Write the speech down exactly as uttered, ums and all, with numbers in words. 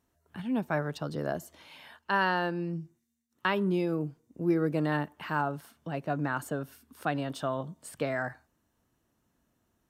I don't know if I ever told you this. Um, I knew we were going to have like a massive financial scare.